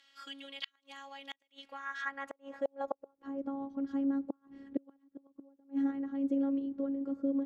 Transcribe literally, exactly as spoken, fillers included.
คืนอยู่ในทางยาวไว้น่าจะดีกว่าค่ะน่าจะดีขึ้นแล้วก็ปลอดภัยต่อคนไข้มากกว่าหรือว่าถ้าเกิดว่ากลัวจะไม่หายนะคะจริงๆเรามีอีกตัวหนึ่งก็คือ